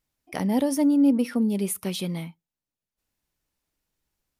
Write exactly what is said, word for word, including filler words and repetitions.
A narozeniny bychom měli zkažené.